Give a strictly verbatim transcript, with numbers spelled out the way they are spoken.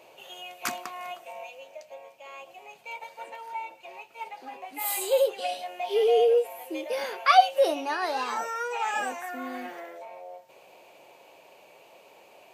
I didn't know that. That's me.